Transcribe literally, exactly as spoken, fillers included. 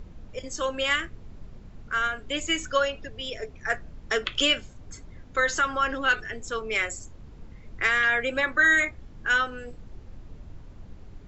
insomnia, uh, this is going to be a, a, a gift for someone who have insomnias. Uh, remember, um,